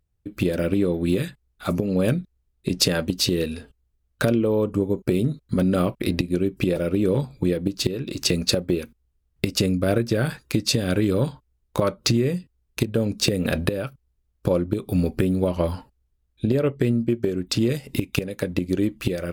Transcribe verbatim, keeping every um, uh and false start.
pyeraryo wiye abongwen i ceng abicel, ka lo dwogo piny manok i digri pyeraryo wiye abicel i ceng cabit. I ceng baraja ki ceng aryo, kot tye ki dong ceng adek, pol bi umo piny woko. Liro piny bi bedo tye i kine ka digri pyeraryo